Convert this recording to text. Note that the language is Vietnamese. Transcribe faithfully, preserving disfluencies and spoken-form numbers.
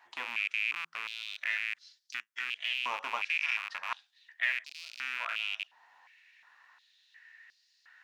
Kim Nghị tí, tôi em em vừa tư vấn khách hàng chẳng hạn, em cũng là đi gọi là